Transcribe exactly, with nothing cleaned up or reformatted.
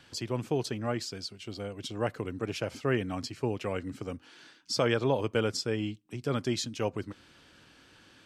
So he'd won fourteen races, which was a which was a record in British F three in ninety-four, driving for them. So he had a lot of ability. He'd done a decent job with